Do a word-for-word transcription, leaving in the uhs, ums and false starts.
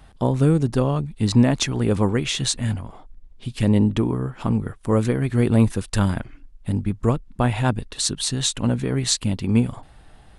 Although the dog is naturally a voracious animal, he can endure hunger for a very great length of time and be brought by habit to subsist on a very scanty meal.